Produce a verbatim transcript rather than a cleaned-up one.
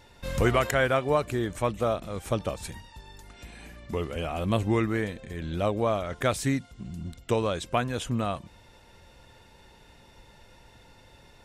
Hoy va a caer agua que falta, falta hace. Vuelve, además vuelve el agua a casi toda España. Es una